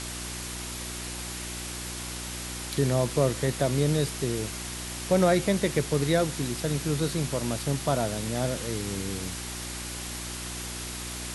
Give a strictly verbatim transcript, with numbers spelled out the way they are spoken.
Sino porque también, este, bueno, hay gente que podría utilizar incluso esa información para dañar eh,